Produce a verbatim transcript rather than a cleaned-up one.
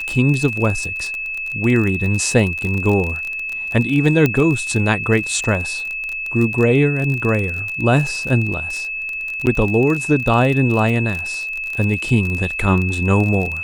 kings of Wessex, wearied and sank in gore, and even their ghosts in that great stress grew grayer and grayer, less and less, with the lords that died in Lyonesse, and the king that comes no more.